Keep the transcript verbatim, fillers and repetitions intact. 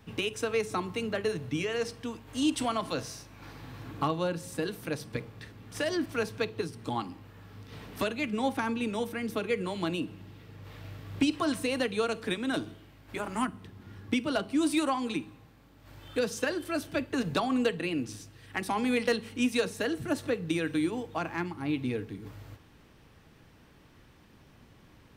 takes away something that is dearest to each one of us, our self-respect. Self-respect is gone. Forget no family, no friends, forget no money. People say that you're a criminal. You're not. People accuse you wrongly. Your self-respect is down in the drains. And Swami will tell, is your self-respect dear to you or am I dear to you?